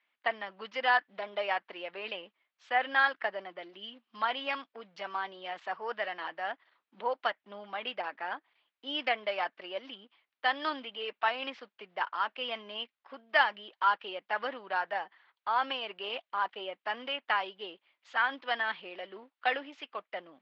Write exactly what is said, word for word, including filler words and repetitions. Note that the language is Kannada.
ತನ್ನ ಗುಜರಾತ್ ದಂಡಯಾತ್ರೆಯ ವೇಳೆ ಸರ್ನಾಲ್ ಕದನದಲ್ಲಿ ಮರಿಯಂ ಉಜ್ ಜಮಾನಿಯ ಸಹೋದರನಾದ ಭೋಪತ್ನು ಮಡಿದಾಗ ಈ ದಂಡಯಾತ್ರೆಯಲ್ಲಿ ತನ್ನೊಂದಿಗೆ ಪಯಣಿಸುತ್ತಿದ್ದ ಆಕೆಯನ್ನೇ ಖುದ್ದಾಗಿ ಆಕೆಯ ತವರೂರಾದ ಆಮೇರ್ಗೆ ಆಕೆಯ ತಂದೆ ತಾಯಿಗೆ ಸಾಂತ್ವನ ಹೇಳಲು ಕಳುಹಿಸಿಕೊಟ್ಟನು.